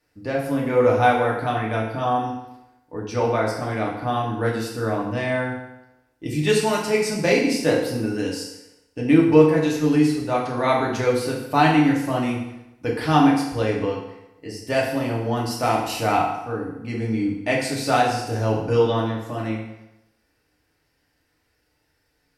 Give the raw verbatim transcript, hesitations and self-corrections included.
definitely go to highwire comedy dot com or joel byers comedy dot com, register on there. If you just want to take some baby steps into this, the new book I just released with Doctor Robert Joseph, Finding Your Funny, the Comics Playbook, is definitely a one-stop shop for giving you exercises to help build on your funny.